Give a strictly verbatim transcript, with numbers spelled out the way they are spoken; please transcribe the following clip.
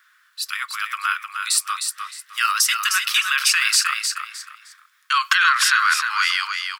Sitä joku, jota mä en muista. Ja sitten on Killer seitsemän. Joo, Killer seitsemän voi jo.